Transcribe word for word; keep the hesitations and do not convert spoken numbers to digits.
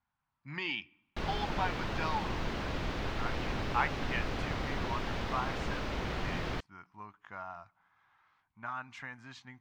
Me, old by Modelo. I mean, I can get two people under five seven games that look uh, non-transitioning